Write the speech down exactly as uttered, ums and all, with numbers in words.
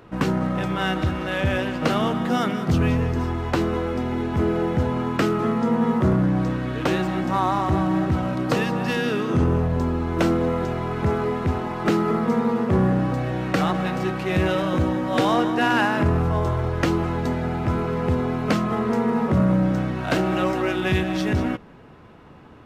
Imagine there's no countries. It isn't hard to do. Nothing to kill or die for, and no religion.